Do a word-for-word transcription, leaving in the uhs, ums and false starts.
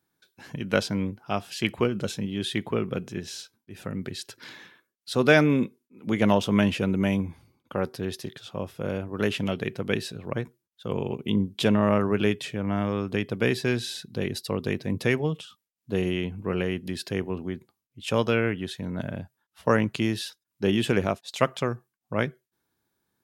It doesn't have S Q L, doesn't use S Q L, but it's different beast. So then we can also mention the main characteristics of uh, relational databases, right? So in general, relational databases, they store data in tables. They relate these tables with each other using uh, foreign keys. They usually have structure, right?